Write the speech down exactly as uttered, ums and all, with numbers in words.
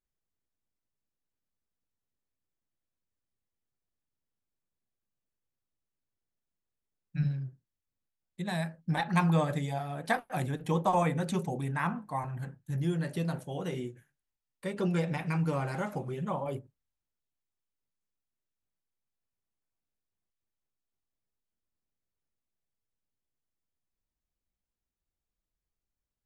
Ừ. Ý là mạng năm g thì ờ, chắc ở dưới chỗ tôi thì nó chưa phổ biến lắm, còn hình, hình như là trên thành phố thì cái công nghệ mạng năm g là rất phổ biến rồi.